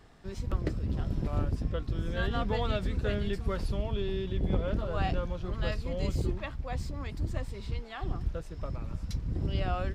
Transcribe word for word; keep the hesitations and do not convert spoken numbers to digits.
Mais c'est pas mon truc. Hein. Bah, c'est pas le truc de Mélanie. Bon, on a vu tout, quand même les tout. poissons, les, les murènes, ouais, on a, on a mangé aux poissons. On a vu des super poissons et tout, ça c'est génial. Ça c'est pas mal. Et, euh,